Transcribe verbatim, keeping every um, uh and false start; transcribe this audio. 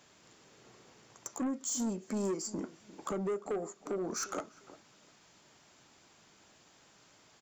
включи песню кобяков пушка